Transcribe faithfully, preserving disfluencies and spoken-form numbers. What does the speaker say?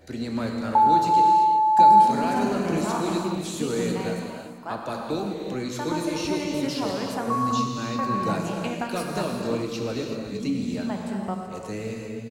принимает наркотики. Как правило, происходит все это, а потом происходит еще хуже. Он начинает лгать. Когда он говорит человеку, это не я, это